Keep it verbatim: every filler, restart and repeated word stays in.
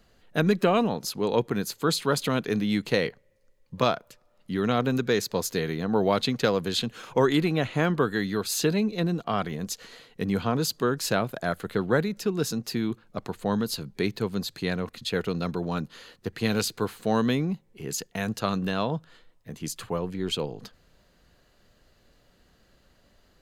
And McDonald's will open its first restaurant in the U K. But you're not in the baseball stadium or watching television or eating a hamburger. You're sitting in an audience in Johannesburg, South Africa, ready to listen to a performance of Beethoven's Piano Concerto Number One. The pianist performing is Anton Nell, and he's twelve years old.